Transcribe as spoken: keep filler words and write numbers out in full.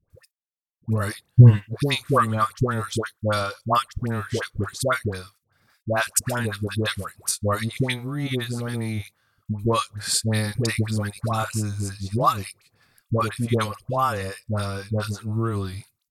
right? Mm-hmm. I think from an entrepreneurship, uh, entrepreneurship perspective, that's kind of the difference, right? You can read as many books and take as many classes as you like, but if you don't apply it, uh, it doesn't really